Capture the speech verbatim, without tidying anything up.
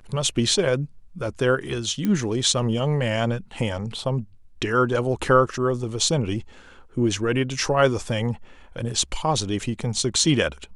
It must be said that there is usually some young man at hand, some daredevil character of the vicinity, who is ready to try the thing and is positive he can succeed at it.